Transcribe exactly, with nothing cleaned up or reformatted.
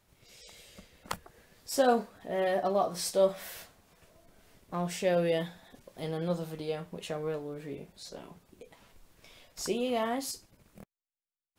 So, uh, a lot of the stuff I'll show you in another video, which I will review. So, yeah. See you guys.